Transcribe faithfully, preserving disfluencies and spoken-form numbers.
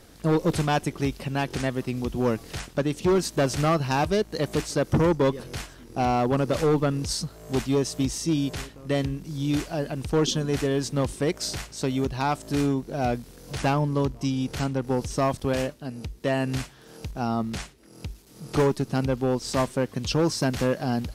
it will automatically connect and everything would work. But if yours does not have it, if it's a ProBook, uh, one of the old ones with U S B C, then you uh, unfortunately there is no fix. So you would have to uh, download the Thunderbolt software and then um, go to Thunderbolt Software Control Center and